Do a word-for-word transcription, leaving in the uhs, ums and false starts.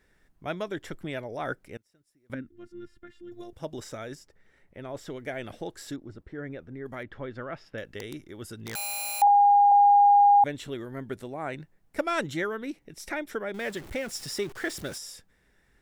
My mother took me on a lark, and since the event wasn't especially well publicized, and also a guy in a Hulk suit was appearing at the nearby Toys R Us that day, it was a near... Eventually remembered the line, "Come on, Jeremy, it's time for my magic pants to save Christmas."